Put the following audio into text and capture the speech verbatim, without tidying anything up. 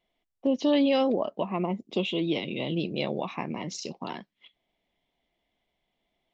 对，就是因为我我还蛮就是演员里面我还蛮喜欢